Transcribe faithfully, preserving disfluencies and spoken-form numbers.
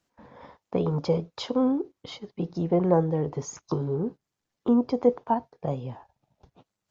The injection should be given under the skin, into the fat layer.